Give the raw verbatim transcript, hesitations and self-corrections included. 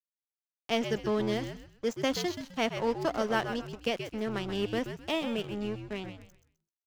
As a bonus, the sessions have also allowed me to get to know my neighbors and make new friends.